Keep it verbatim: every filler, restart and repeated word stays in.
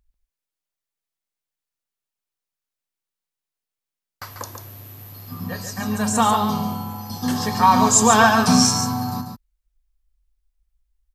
Jetzt kommt der Song, Chicago's West.